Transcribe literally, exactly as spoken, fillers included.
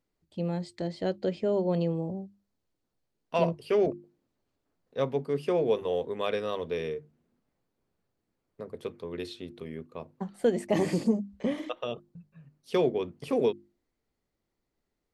来ましたし、あと兵庫にもあ、来兵庫、いや、僕、兵庫の生まれなので、なんかちょっと嬉しいというか、あ、そうですか。兵庫、兵庫